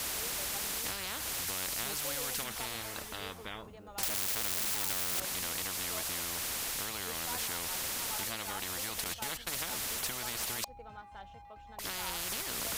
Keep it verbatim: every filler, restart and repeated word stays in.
Oh, yeah? But as we were talking about and kind of in our, you know, interview with you earlier on in the show, you kind of already revealed to us, you actually have two of these three. I do.